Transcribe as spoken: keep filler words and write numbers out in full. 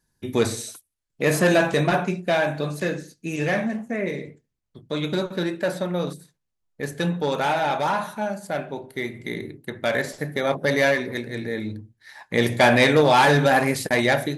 Y pues esa es la temática, entonces, y realmente, pues yo creo que ahorita son los, es temporada baja, salvo que, que, que parece que va a pelear el, el, el, el, el Canelo Álvarez allá,